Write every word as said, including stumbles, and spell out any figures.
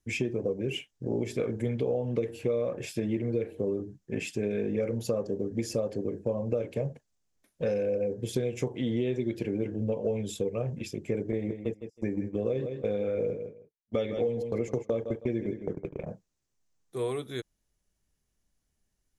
bir şey de olabilir. Bu işte günde on dakika, işte yirmi dakika olur, işte yarım saat olur, bir saat olur falan derken e, bu sene çok iyiye de götürebilir. Bundan on yıl sonra işte kelebeği dediğim olay e, belki de on yıl sonra çok daha kötüye de götürebilir yani. Doğru diyor.